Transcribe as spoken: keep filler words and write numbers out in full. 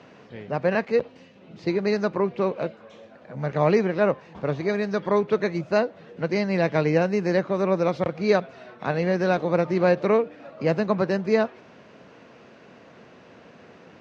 Sí. La pena es que siguen vendiendo productos, en Mercado Libre, claro, pero siguen vendiendo productos que quizás no tienen ni la calidad ni de lejos de los de la Sarquía a nivel de la cooperativa de Troll y hacen competencia